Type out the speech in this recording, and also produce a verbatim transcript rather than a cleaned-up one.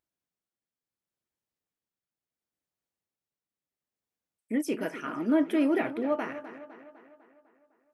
十几克糖，那这有点儿多吧？